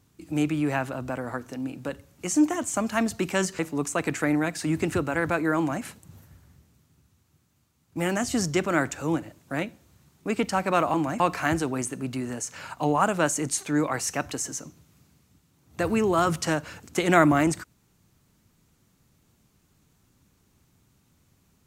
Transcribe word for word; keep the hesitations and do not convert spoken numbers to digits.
maybe you have a better heart than me, but isn't that sometimes because life looks like a train wreck so you can feel better about your own life? Man, that's just dipping our toe in it, right? We could talk about it on life, all kinds of ways that we do this. A lot of us, it's through our skepticism, that we love to, to in our minds,